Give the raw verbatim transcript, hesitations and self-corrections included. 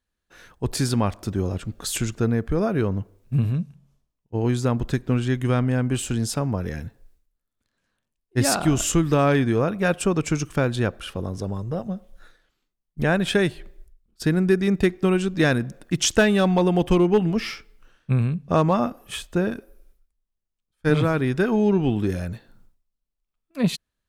Otizm arttı diyorlar. Çünkü kız çocuklarına yapıyorlar ya onu. Hı hı. O yüzden bu teknolojiye güvenmeyen bir sürü insan var yani. Eski ya. Usul daha iyi diyorlar. Gerçi o da çocuk felci yapmış falan zamanda ama. Yani şey, senin dediğin teknoloji yani içten yanmalı motoru bulmuş. Hı hı. Ama işte Ferrari'yi de Uğur buldu yani. İşte